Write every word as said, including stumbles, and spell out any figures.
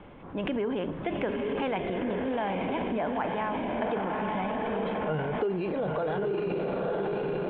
những cái biểu hiện tích cực hay là chỉ những lời nhắc nhở ngoại giao ở chừng mực như thế? À, tôi nghĩ là có lẽ nó